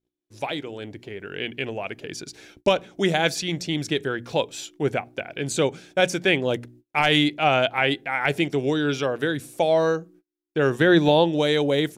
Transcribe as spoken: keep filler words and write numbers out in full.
vital indicator in, in a lot of cases. But we have seen teams get very close without that. And so that's the thing. Like, I uh, I I think the Warriors are very far, they're a very long way away